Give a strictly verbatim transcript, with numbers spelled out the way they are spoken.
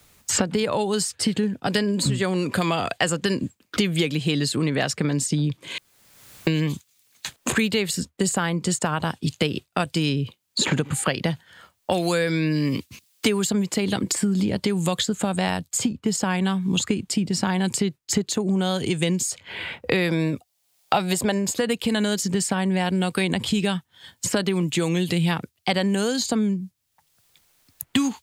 Så det er årets titel, og den synes jeg, hun kommer... Altså, den, det er virkelig Helles univers, kan man sige. Um, Free Design, det starter i dag, og det slutter på fredag. Og øhm, det er jo, som vi talte om tidligere, det er jo vokset for at være ti designer, måske ti designer til, til to hundrede events. Øhm, og hvis man slet ikke kender noget til designverdenen og går ind og kigger, så er det jo en jungle, det her. Er der noget, som du